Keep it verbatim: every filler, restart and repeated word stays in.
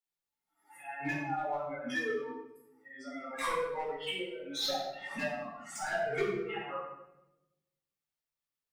And now what I'm going to do is I'm going to put it over here in the center. Now, I have to do the counter